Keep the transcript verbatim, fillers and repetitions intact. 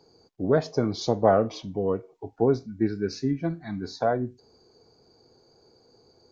Western Suburbs Board opposed this decision and decided